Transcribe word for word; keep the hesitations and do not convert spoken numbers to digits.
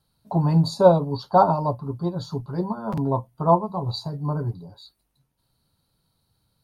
Comença a buscar a la propera Suprema amb la prova de les set meravelles.